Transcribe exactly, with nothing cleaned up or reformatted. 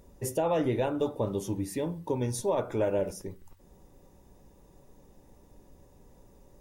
Estaba llegando cuando su visión comenzó a aclararse.